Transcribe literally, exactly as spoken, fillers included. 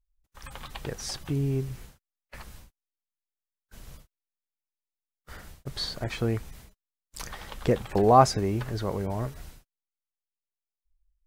Get speed. Oops, actually, get velocity is what we want.